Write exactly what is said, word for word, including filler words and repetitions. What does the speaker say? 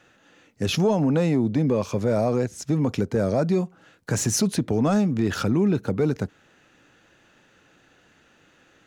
ישבו המוני יהודים ברחבי הארץ סביב מקלטי הרדיו, כססו ציפורניים ויחלו לקבל את